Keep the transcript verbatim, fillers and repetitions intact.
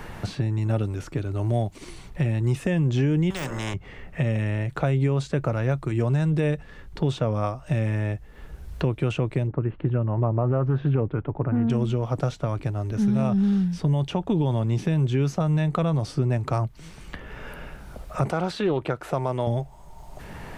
話になるんですけれども、えー、にせんじゅうにねんに、えー、開業してから約よねんで当社は、えー、東京証券取引所の、まあ、マザーズ市場というところに上場を果たしたわけなんですが、うん、その直後のにせんじゅうさんねんからの数年間、新しいお客様の